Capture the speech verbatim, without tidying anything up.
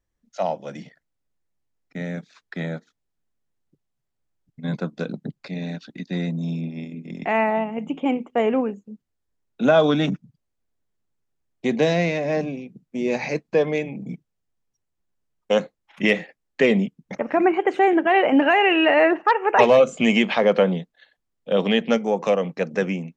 صعبة دي. كاف كاف. إنها تبدأ بالكاف، إيه تاني؟ آه هديك هنت، فيروز. لا وليه كده يا قلبي يا حتة مني. ها يه تاني. طب كمل حتة شوية، نغير نغير ال- الحرف طيب. خلاص نجيب حاجة تانية. أغنية نجوى كرم، كدابين.